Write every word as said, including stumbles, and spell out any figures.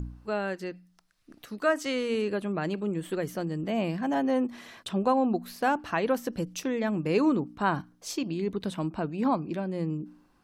이제 두 가지가 좀 많이 본 뉴스가 있었는데 하나는 정광훈 목사 바이러스 배출량 매우 높아 십이 일부터 전파 위험이라는